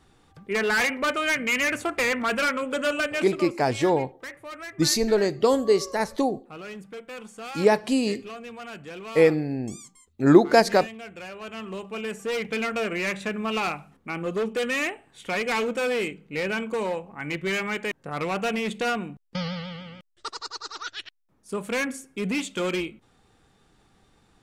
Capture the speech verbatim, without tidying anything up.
El que cayó, diciéndole, ¿dónde estás tú? Y aquí, en Lucas capítulo So friends, ఇది story.